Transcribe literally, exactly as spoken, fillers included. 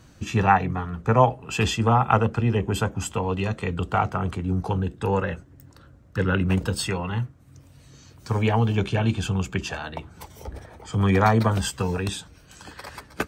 Rayman, però se si va ad aprire questa custodia, che è dotata anche di un connettore per l'alimentazione, troviamo degli occhiali che sono speciali. Sono i Ray-Ban Stories,